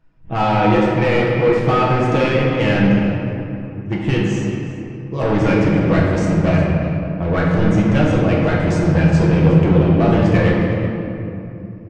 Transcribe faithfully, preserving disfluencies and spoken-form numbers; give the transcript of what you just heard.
Uh, yesterday was Father's Day, and the kids always like to do breakfast in bed. My wife Lindsay doesn't like breakfast in bed, so they don't do it on Mother's Day.